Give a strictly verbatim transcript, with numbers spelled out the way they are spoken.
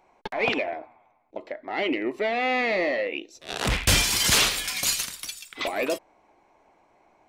Hey now, look at my new face. Why the